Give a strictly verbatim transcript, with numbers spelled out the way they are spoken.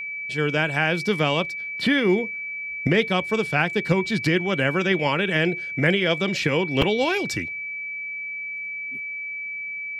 that has developed to make up for the fact that coaches did whatever they wanted, and many of them showed little loyalty.